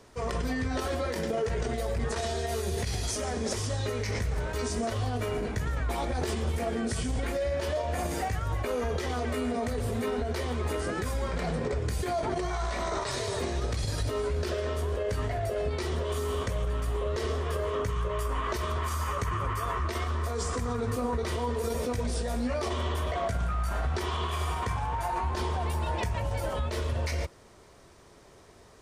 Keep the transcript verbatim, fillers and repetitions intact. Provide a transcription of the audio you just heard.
Est-ce qu'on a le temps de prendre le temps ici à New York?